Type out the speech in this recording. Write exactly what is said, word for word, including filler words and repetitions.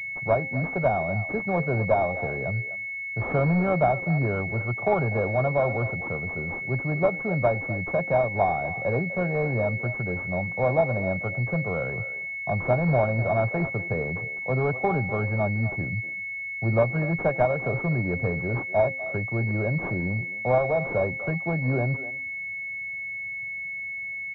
right east of Allen, just north of the Dallas area. The sermon you're about to hear was recorded at one of our worship services, which we'd love to invite you to check out live at eight thirty a m for traditional or eleven a m for contemporary, on Sunday mornings on our Facebook page, or the recorded version on YouTube. We'd love for you to check out our social media pages at Creekwood U M C or our website, Creekwood U M C.